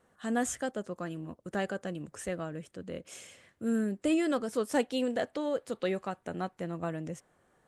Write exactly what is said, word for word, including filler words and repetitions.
話し方とかにも歌い方にも癖がある人で、うん、っていうのがそう最近だとちょっと良かったなっていうのがあるんです。